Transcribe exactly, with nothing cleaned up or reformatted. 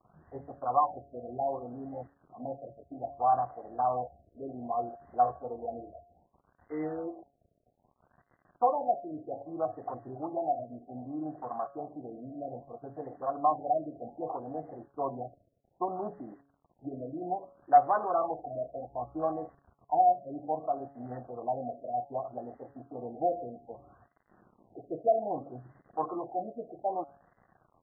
estos trabajos por el lado del INE, la maestra Cecilia Juara por el lado del IMAI, la doctora Elianida. Eh, todas las iniciativas que contribuyan a difundir información fidedigna del proceso electoral más grande y complejo de nuestra historia son útiles, y en el INE las valoramos como aportaciones al fortalecimiento de la democracia y al ejercicio del voto en forma. Especialmente porque los comicios que están